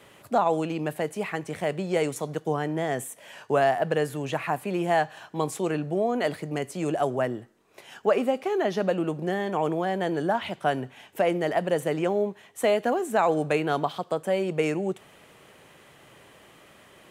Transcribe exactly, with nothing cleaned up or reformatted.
تخضع لمفاتيح انتخابية يصدقها الناس، وأبرز جحافلها منصور البون الخدماتي الأول. وإذا كان جبل لبنان عنوانا لاحقا، فإن الأبرز اليوم سيتوزع بين محطتي بيروت